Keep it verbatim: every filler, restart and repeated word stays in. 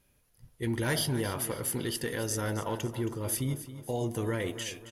Im gleichen Jahr veröffentlichte er seine Autobiographie "All the Rage".